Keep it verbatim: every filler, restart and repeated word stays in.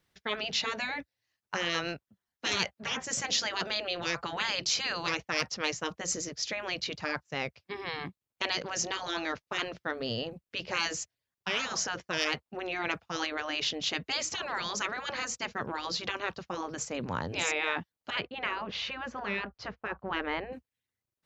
from each other. Um, but that's essentially what made me walk away too. I thought to myself, this is extremely too toxic. Mm-hmm. And it was no longer fun for me, because I also thought when you're in a poly relationship, based on rules, everyone has different rules. You don't have to follow the same ones. Yeah, yeah. But, you know, she was allowed to fuck women.